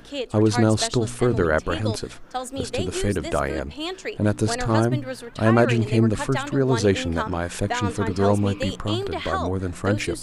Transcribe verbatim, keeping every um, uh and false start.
I was now still further apprehensive as to the fate of Diane, and at this time, I imagine came the first realization that my affection for the girl might be prompted by more than friendship.